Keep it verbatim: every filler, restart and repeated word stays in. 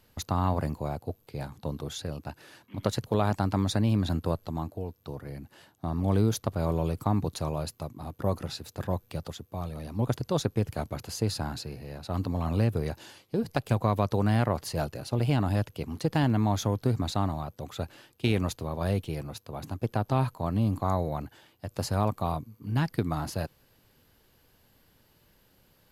nostaa aurinkoa ja kukkia, tuntuisi siltä. Mutta sitten kun lähdetään tämmöisen ihmisen tuottamaan kulttuuriin, mulla oli ystävä, jolla oli kamputsalaista progressiivista rockia tosi paljon ja mulla kesti tosi pitkään päästä sisään siihen ja se antoi mulle levyjä. Ja yhtäkkiä alkoi avautua ne erot sieltä ja se oli hieno hetki, mutta sitä ennen mä olisi ollut tyhmä sanoa, että onko se kiinnostava vai ei kiinnostava. Sitä pitää tahkoa niin kauan, että se alkaa näkymään se,